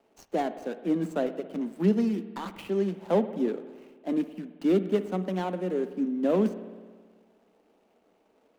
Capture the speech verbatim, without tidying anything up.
steps or insight that can really actually help you. And if you did get something out of it, or if you know